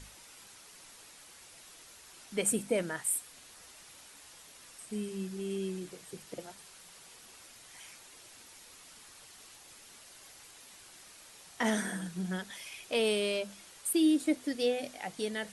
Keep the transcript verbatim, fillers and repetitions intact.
De sistemas. Sí, de sistemas. Ajá. Eh, sí, yo estudié aquí en Argentina